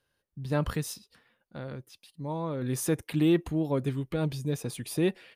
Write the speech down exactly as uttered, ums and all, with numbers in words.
bien précis. Heu, typiquement, heu, les sept clés pour, heu, développer un business à succès